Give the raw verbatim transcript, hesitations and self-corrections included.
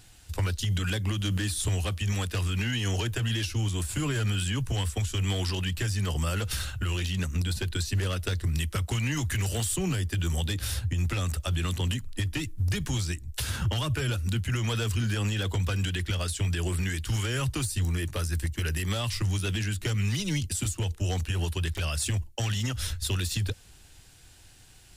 informatiques de l'Agglo de B sont rapidement intervenus et ont rétabli les choses au fur et à mesure pour un fonctionnement aujourd'hui quasi normal. L'origine de cette cyberattaque n'est pas connue, aucune rançon n'a été demandée. Une plainte a bien entendu été déposée. En rappel, depuis le mois d'avril dernier, la campagne de déclaration des revenus est ouverte. Si vous n'avez pas effectué la démarche, vous avez jusqu'à minuit ce soir pour remplir votre déclaration en ligne sur le site